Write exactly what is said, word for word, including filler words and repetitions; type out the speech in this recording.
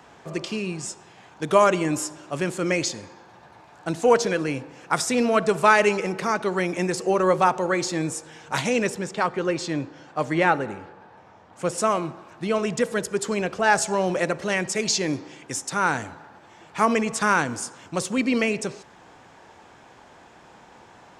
of the keys, the guardians of information. Unfortunately, I've seen more dividing and conquering in this order of operations, a heinous miscalculation of reality. For some, the only difference between a classroom and a plantation is time. How many times must we be made to